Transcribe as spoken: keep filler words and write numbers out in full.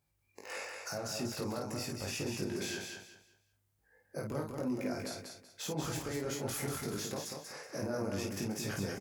Asymptomatische patiënten dus. Er brak paniek uit. Sommige spelers ontvluchtten de stad en namen de ziekte met zich mee.